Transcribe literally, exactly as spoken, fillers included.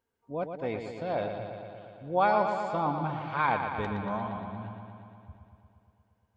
What they said, while some had been wrong,